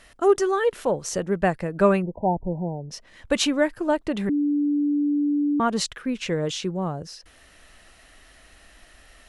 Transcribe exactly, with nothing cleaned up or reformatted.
"Oh, delightful," said Rebecca, going to clap her hands, but she recollected her modest creature as she was.